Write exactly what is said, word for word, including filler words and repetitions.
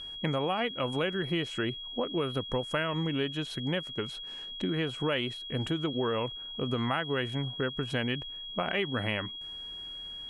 In the light of later history, what was the profound religious significance to his race and to the world of the migration represented by Abraham?